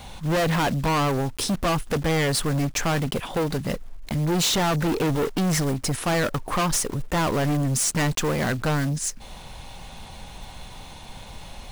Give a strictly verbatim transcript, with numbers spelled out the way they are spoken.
red-hot bar will keep off the bears when they try to get hold of it, and we shall be able easily to fire across it without letting them snatch away our guns.